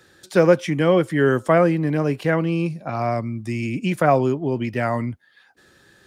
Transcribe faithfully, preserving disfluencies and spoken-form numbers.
To let you know, if you're filing in L A County, um, the e-file will, will be down